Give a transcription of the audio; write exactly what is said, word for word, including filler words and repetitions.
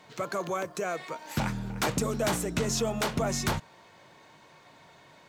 paka WhatsApp. I told us kesho mupashi.